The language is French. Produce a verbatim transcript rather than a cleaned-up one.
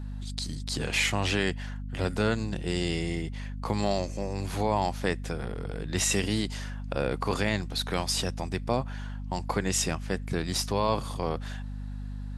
qui, qui a changé la donne et comment on voit en fait euh, les séries euh, coréennes parce qu'on s'y attendait pas. On connaissait en fait l'histoire. euh,